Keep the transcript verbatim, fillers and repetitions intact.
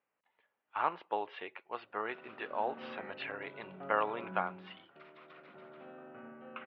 Hans Bolzig was buried in the Old Cemetery in Berlin-Wannsee.